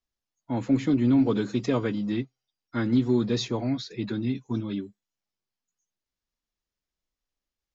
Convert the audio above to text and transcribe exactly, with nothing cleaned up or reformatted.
En fonction du nombre de critères validés, un niveau d'assurance est donné au noyau.